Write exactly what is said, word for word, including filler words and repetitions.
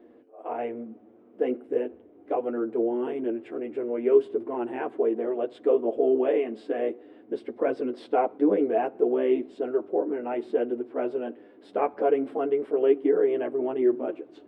I think that Governor DeWine and Attorney General Yost have gone halfway there. Let's go the whole way and say, Mister President, stop doing that, the way Senator Portman and I said to the President, stop cutting funding for Lake Erie in every one of your budgets.